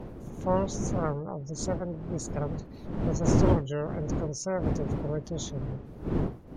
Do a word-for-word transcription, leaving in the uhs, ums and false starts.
fourth son of the seventh Viscount, was a soldier and Conservative politician.